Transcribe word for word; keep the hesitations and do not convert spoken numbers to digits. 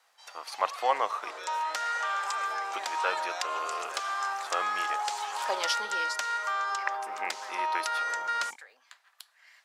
в смартфонах тут витают где-то в своем мире? Конечно, есть. Угу. И то есть